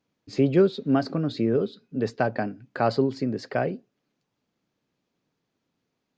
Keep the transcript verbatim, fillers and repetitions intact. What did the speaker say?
Sencillos más conocidos destacan "Castles in the Sky".